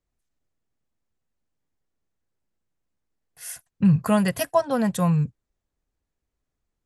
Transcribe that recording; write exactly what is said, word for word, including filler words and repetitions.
음, 그런데 태권도는 좀